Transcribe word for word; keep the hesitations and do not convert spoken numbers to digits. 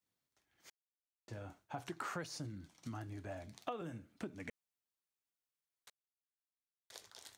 to have to christen my new bag, other than putting the